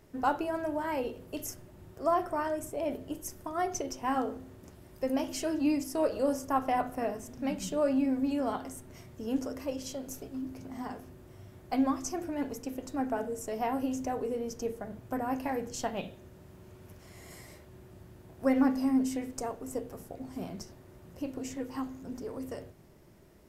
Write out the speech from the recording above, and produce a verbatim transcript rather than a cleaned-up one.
Bubby on the way. It's like Riley said, it's fine to tell, but make sure you sort your stuff out first. Make sure you realise the implications that you can have. And my temperament was different to my brother's, so how he's dealt with it is different, but I carried the shame when my parents should have dealt with it beforehand. People should have helped them deal with it.